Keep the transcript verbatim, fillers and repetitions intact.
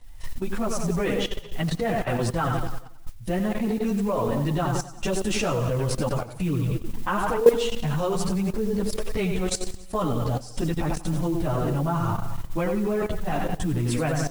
We crossed the bridge, and there I was dumb. Then I had a good roll in the dust, just to show there was no hard feeling, after which a host of inquisitive spectators followed us to the Paxton Hotel in Omaha, where we were to have a two days rest.